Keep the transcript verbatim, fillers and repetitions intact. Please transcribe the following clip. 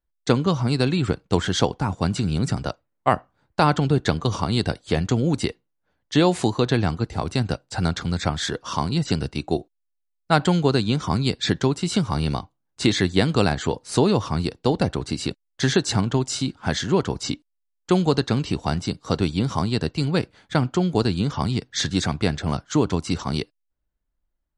整个行业的利润都是受大环境影响的。二、大众对整个行业的严重误解，只有符合这两个条件的才能称得上是行业性的低估。那中国的银行业是周期性行业吗？其实严格来说，所有行业都带周期性，只是强周期还是弱周期。中国的整体环境和对银行业的定位，让中国的银行业实际上变成了弱周期行业。